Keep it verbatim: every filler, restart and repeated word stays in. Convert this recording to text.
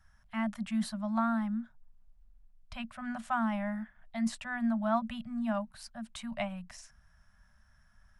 Add the juice of a lime. Take from the fire and stir in the well-beaten yolks of two eggs.